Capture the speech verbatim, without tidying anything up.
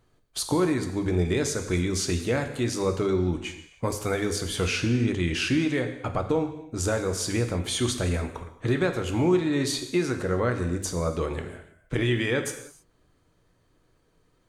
Вскоре из глубины леса появился яркий золотой луч. Он становился все шире и шире, а потом залил светом всю стоянку. Ребята жмурились и закрывали лица ладонями. «Привет!»